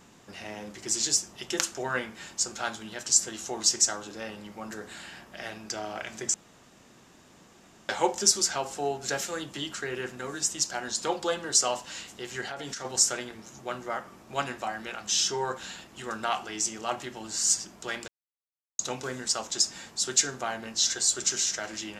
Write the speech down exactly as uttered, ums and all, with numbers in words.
in hand, because it's just, it gets boring sometimes when you have to study four to six hours a day and you wonder, and, uh, and things. I hope this was helpful. Definitely be creative, notice these patterns. Don't blame yourself if you're having trouble studying in one, one environment. I'm sure you are not lazy. A lot of people just blame them. Don't blame yourself, just switch your environment, just switch your strategy.